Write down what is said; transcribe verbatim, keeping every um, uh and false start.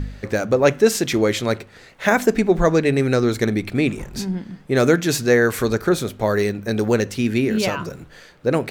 like that. But like this situation, like half the people probably didn't even know there was going to be comedians. Mm-hmm. You know, they're just there for the Christmas party and, and to win a T V or yeah. something. They don't